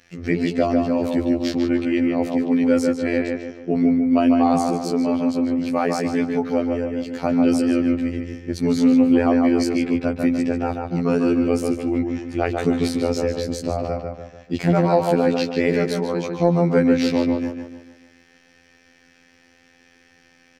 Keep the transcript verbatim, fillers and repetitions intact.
will ich gar nicht auf die Hochschule gehen, auf die Universität, um meinen Master zu machen, sondern ich weiß, ich will programmieren, ich kann das irgendwie. Jetzt muss ich nur noch lernen, wie das geht, und dann finde ich danach immer irgendwas zu tun. Vielleicht gründest du da selbst ein Startup. Ich kann aber auch vielleicht später zu euch kommen, wenn ich schon